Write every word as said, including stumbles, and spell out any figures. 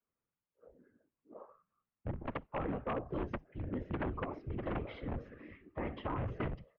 All about those invisible cosmic connections that transcend